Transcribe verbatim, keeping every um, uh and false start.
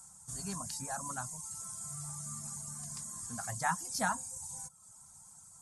Sige, mag-C R muna ako. So, naka-jacket siya.